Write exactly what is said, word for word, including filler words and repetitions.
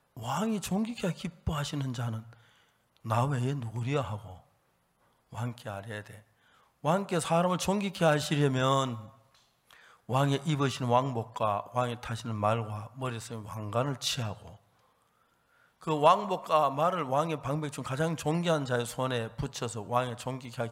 왕이 존귀케 기뻐하시는 자는 나 외에 누구랴 하고 왕께 알아야 돼. 왕께 사람을 존귀케 하시려면 왕이 입으시는 왕복과 왕이 타시는 말과 머리에 쓰는 왕관을 취하고 그 왕복과 말을 왕의 방백 중 가장 존귀한 자의 손에 붙여서 왕의 존귀케 하기